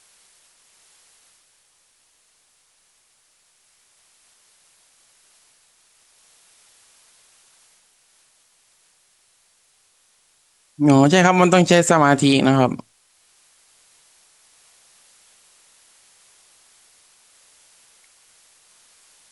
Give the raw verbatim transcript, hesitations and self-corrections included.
อ๋อใช่ครับมันต้องใช้สมาธินะครับ